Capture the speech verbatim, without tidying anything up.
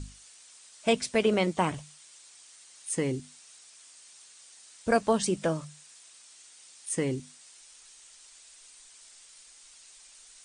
Experimentar. Цель. Propósito. Цель.